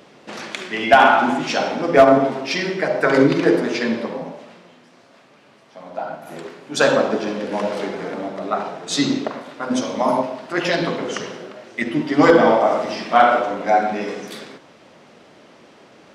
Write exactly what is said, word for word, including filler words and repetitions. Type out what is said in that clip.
dei dati ufficiali, noi abbiamo avuto circa tremilatrecento morti. Sono tanti. Tu sai quanta gente è morta prima che abbiamo parlato? Sì, quanti sono morti? trecento persone. E tutti noi abbiamo partecipato con grande